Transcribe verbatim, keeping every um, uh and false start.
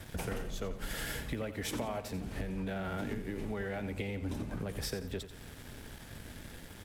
So you like your spots and, and uh, where you're at in the game. And like I said, just